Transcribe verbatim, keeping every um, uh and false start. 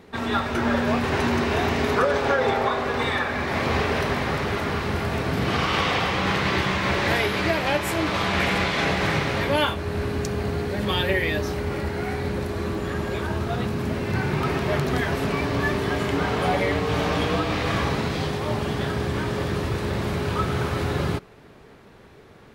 First three, once again. Hey, you got Hudson? Come on. Come on, here he is. Right here.